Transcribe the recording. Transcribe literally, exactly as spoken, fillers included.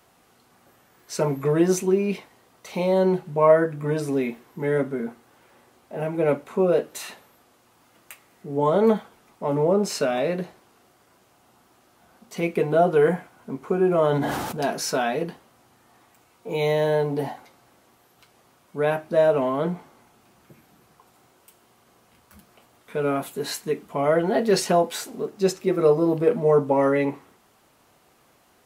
some grizzly, tan barred grizzly marabou. And I'm going to put one on one side, take another and put it on that side, and wrap that on. Cut off this thick part, and that just helps just give it a little bit more barring.